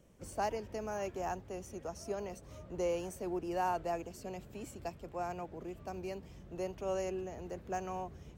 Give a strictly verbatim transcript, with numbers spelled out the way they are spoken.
Usar el tema de que ante situaciones de inseguridad, de agresiones físicas que puedan ocurrir también dentro del, del plano